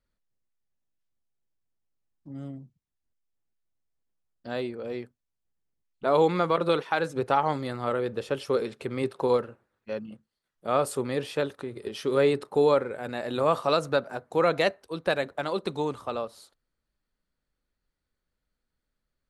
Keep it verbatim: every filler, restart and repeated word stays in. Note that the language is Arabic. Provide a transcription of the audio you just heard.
مم. ايوه ايوه. لو هم برضو الحارس بتاعهم يا نهار ابيض، ده شال شوية كمية كور يعني. اه سمير شال ك- شوية كور، انا اللي هو خلاص ببقى الكرة جت قلت انا انا قلت جون خلاص.